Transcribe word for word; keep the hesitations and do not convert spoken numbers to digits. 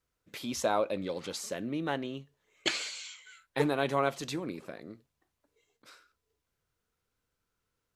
peace out and you'll just send me money. And then I don't have to do anything.